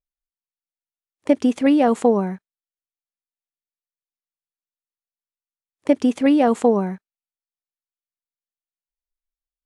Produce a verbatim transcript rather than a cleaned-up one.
fifty-three oh four. fifty-three oh four.